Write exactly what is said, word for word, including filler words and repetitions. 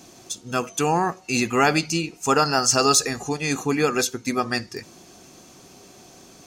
Nocturne y Gravity fueron lanzados en junio y julio respectivamente.